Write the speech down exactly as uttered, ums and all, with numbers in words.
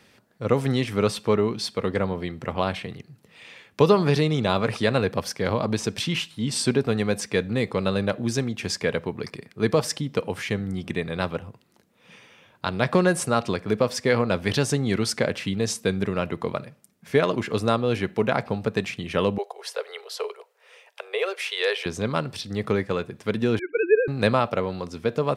rovněž v rozporu s programovým prohlášením. Potom veřejný návrh Jana Lipavského, aby se příští sudetoněmecké dny konaly na území České republiky. Lipavský to ovšem nikdy nenavrhl. A nakonec nátlak Lipavského na vyřazení Ruska a Číny z tendru na Dukovany. Fiala už oznámil, že podá kompetenční žalobu k ústavnímu soudu. A nejlepší je, že Zeman před několika lety tvrdil, že prezident nemá pravomoc vetovat